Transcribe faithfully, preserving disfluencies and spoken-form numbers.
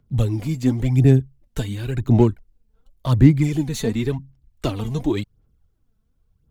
Bungee ജമ്പിങ്ങിന് തയ്യാറെടുക്കുമ്പോൾ അബിഗെയിലിന്റെ ശരീരം തളർന്നുപോയി.